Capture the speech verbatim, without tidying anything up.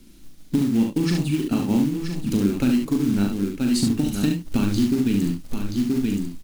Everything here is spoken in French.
On voit aujourd'hui à Rome, dans le palais Colonna, son portrait par Guido Reni.